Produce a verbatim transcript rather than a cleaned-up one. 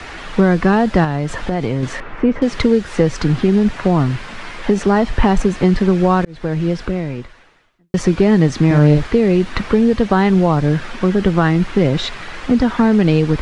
Where a god dies, that is, ceases to exist in human form, his life passes into the waters where he is buried. This again is merely a theory to bring the divine water, or the divine fish, into harmony with